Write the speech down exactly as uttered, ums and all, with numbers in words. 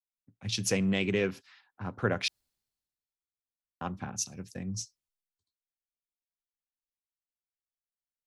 I should say, negative uh, production on fat side of things.